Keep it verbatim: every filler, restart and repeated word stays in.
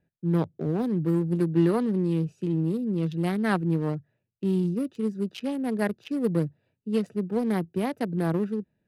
Но он был влюблен в нее сильнее, нежели она в него, и ее чрезвычайно огорчило бы, если бы он опять обнаружил